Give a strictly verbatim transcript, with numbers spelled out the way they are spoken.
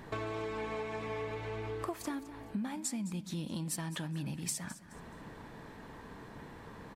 گفتم من زندگی این زن را می نویسم.